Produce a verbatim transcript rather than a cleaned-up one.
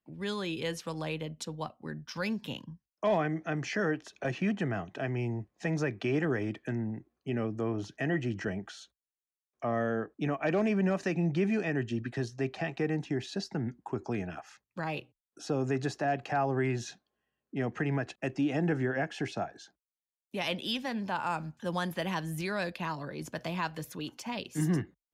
really is related to what we're drinking. Oh, I'm I'm sure it's a huge amount. I mean, things like Gatorade and, you know, those energy drinks are, you know, I don't even know if they can give you energy because they can't get into your system quickly enough. Right. So they just add calories, you know, pretty much at the end of your exercise. Yeah, and even the um the ones that have zero calories, but they have the sweet taste. Mm-hmm.